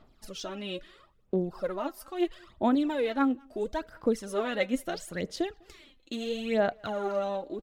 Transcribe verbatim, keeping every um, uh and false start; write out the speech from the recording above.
slušaniji u Hrvatskoj, oni imaju jedan kutak koji se zove Registar sreće i uh, u